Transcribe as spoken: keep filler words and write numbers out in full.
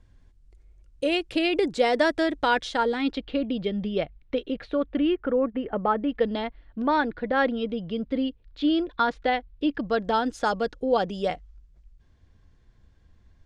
एह् खेढ जैदातर पाठशालाएं च खेढी जंदी ऐ ते इक सौ त्रीह् करोड़ दी अबादी कन्नै म्हान खढारियें दी गिनतरी चीन आस्तै इक बरदान साबत होआ दी ऐ।